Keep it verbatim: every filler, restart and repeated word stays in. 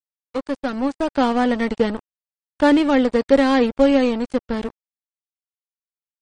ఒక సమోసా కావాలనడిగాను, కాని వాళ్ల దగ్గర అయిపోయాయని చెప్పారు.